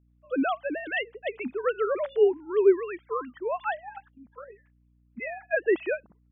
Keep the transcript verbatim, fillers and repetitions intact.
But no, and, and I, I think the RZA are gonna hold really, really firm to a high asking price. Yeah, as they should.